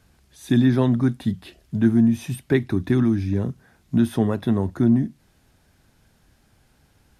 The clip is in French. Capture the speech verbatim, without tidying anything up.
Ces légendes gothiques, devenues suspectes aux théologiens, ne sont maintenant connues